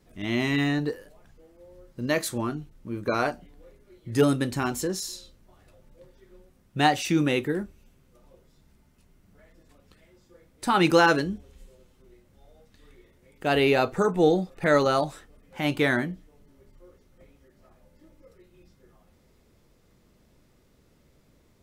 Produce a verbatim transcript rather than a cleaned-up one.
And the next one, we've got Dylan Betances, Matt Shoemaker, Tommy Glavine. Got a uh, purple parallel, Hank Aaron.